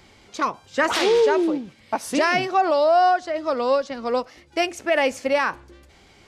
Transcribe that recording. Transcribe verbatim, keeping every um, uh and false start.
Tchau, já saiu, uh, já foi. Assim? Já enrolou, já enrolou, já enrolou. Tem que esperar esfriar?